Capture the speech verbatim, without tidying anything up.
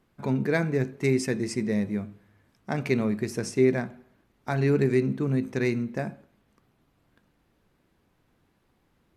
con grande attesa e desiderio. Anche noi questa sera alle ore ventuno e trenta